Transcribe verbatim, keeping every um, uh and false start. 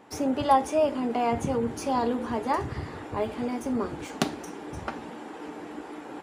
Simple আছে। এখানটায় আছে উচ্ছে আলু ভাজা আর এখানে আছে মাংস।